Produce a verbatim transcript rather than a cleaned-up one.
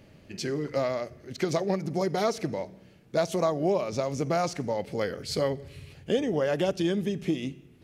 to, uh, because I wanted to play basketball. That's what I was. I was a basketball player. So anyway, I got the M V P.